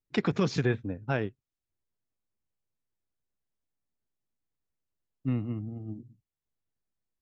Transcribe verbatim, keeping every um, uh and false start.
結構都市ですね。はい。うんうんうんうん。